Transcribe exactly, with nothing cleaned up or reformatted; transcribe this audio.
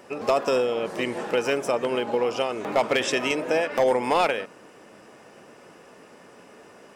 Dată prin prezența domnului Bolojan ca președinte, ca urmare